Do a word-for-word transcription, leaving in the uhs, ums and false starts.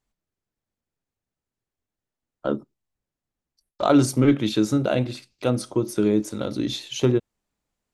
Also alles Mögliche. Es sind eigentlich ganz kurze Rätsel. Also ich stelle dir